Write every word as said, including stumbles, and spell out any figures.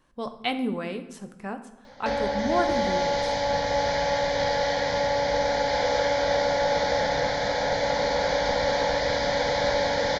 Well, anyway, said Kat, I could more than do